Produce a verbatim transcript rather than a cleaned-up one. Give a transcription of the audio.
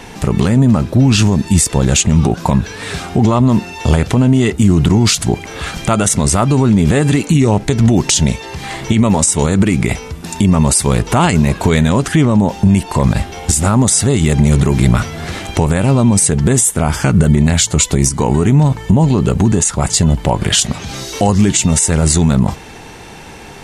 problemima, gužvom i spoljašnjom bukom. Uglavnom, lepo nam je i u društvu. Tada smo zadovoljni, vedri i opet bučni. Imamo svoje brige. Imamo svoje tajne koje ne otkrivamo nikome. Znamo sve jedni o drugima. Poveravamo se bez straha da bi nešto što izgovorimo moglo da bude shvaćeno pogrešno. Odlično se razumemo.